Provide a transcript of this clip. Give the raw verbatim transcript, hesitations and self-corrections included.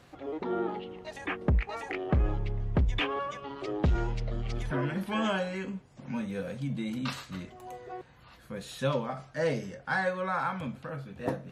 Coming for you. Well, yeah, he did his shit. For sure. I, hey, I ain't gonna lie, I'm impressed with that.